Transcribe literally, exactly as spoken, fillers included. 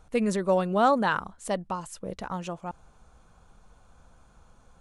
Things are going well now, said Bossuet to Enjolras.